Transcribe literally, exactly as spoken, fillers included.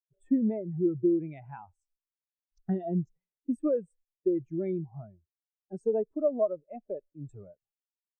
two men who were building a house. And, and this was their dream home. And so they put a lot of effort into it.